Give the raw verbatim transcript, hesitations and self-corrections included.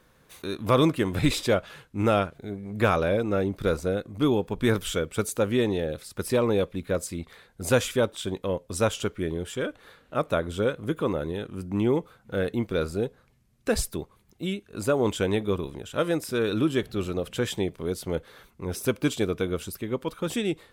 Warunkiem wejścia na galę, na imprezę było po pierwsze przedstawienie w specjalnej aplikacji zaświadczeń o zaszczepieniu się, a także wykonanie w dniu imprezy testu i załączenie go również. A więc ludzie, którzy no wcześniej powiedzmy sceptycznie do tego wszystkiego podchodzili,